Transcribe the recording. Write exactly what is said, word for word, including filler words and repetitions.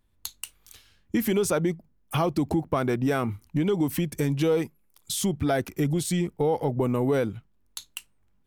If you no sabi how to cook pounded yam, you no go fit enjoy soup like egusi or ogbono well.